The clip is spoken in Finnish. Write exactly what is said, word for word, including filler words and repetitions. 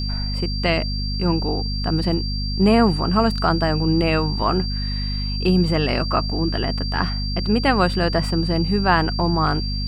sitten jonkun tämmöisen neuvon? Haluaisitko antaa jonkun neuvon ihmiselle, joka kuuntelee tätä? Että miten voisi löytää semmoisen hyvän oman